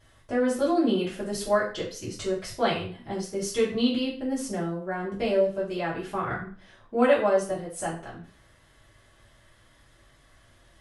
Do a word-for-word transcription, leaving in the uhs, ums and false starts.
There was little need for the swart gypsies to explain, as they stood knee-deep in the snow round the bailiff of the Abbey farm, what it was that had sent them.